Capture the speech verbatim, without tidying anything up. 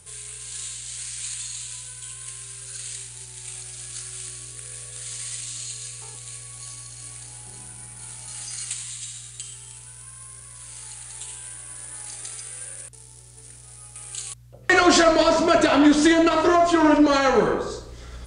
Matam, you see enough of your admirers.